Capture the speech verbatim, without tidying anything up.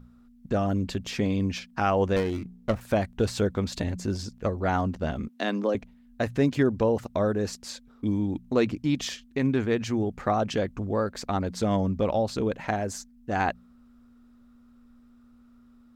done to change how they affect the circumstances around them. And like, I think you're both artists who, like, each individual project works on its own, but also it has that